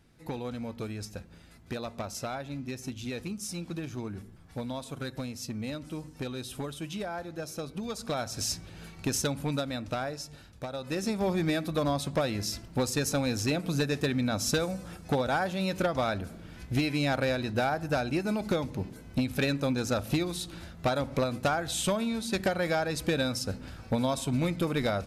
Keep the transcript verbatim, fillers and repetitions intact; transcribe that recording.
Colônia Motorista, pela passagem deste dia vinte e cinco de julho. O nosso reconhecimento pelo esforço diário dessas duas classes, que são fundamentais para o desenvolvimento do nosso país. Vocês são exemplos de determinação, coragem e trabalho. Vivem a realidade da lida no campo, enfrentam desafios para plantar sonhos e carregar a esperança. O nosso muito obrigado.